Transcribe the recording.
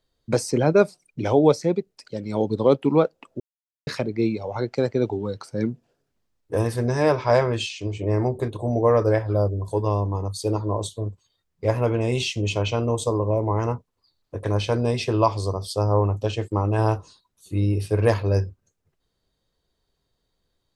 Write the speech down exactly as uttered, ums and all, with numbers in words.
بس الهدف اللي هو ثابت، يعني هو بيتغير طول الوقت، خارجيه او حاجه كده كده جواك، فاهم؟ يعني في النهاية الحياة مش مش يعني ممكن تكون مجرد رحلة بناخدها مع نفسنا احنا أصلا. يعني احنا بنعيش مش عشان نوصل لغاية معينة، لكن عشان نعيش اللحظة نفسها ونكتشف معناها في في الرحلة.